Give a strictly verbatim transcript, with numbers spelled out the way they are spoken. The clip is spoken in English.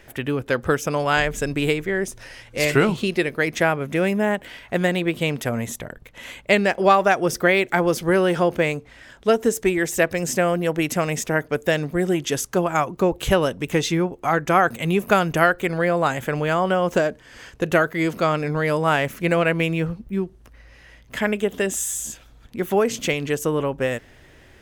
to do with their personal lives and behaviors. And true. He did a great job of doing that. And then he became Tony Stark. And that, while that was great, I was really hoping, let this be your stepping stone. You'll be Tony Stark, but then really just go out, go kill it, because you are dark and you've gone dark in real life. And we all know that the darker you've gone in real life, you know what I mean? You, you kind of get this, your voice changes a little bit.